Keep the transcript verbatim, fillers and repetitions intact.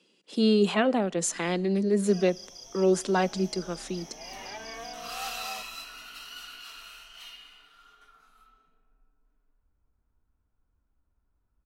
He held out his hand, and Elizabeth rose lightly to her feet.